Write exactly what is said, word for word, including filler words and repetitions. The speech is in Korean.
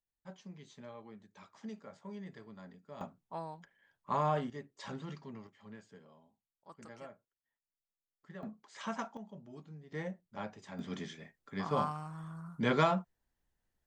사춘기 지나가고 이제 다 크니까 성인이 되고 나니까 어, 아 이게 잔소리꾼으로 변했어요. 그 어떻게, 내가 그냥 사사건건 모든 일에 나한테 잔소리를 해. 그래서 아, 내가